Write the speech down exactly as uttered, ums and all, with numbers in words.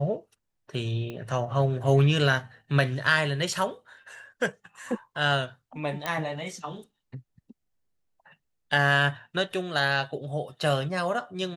Ủa, thì thầu hầu hầu như là mình ai là nấy sống. Ờ, mình ai là nấy sống. À, nói chung là cũng hỗ trợ nhau đó, nhưng